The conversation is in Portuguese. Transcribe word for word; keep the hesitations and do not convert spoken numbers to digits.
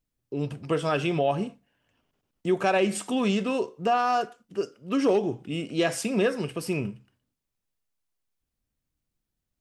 Um, um personagem morre e o cara é excluído da, da- do jogo. E, e é assim mesmo, tipo assim.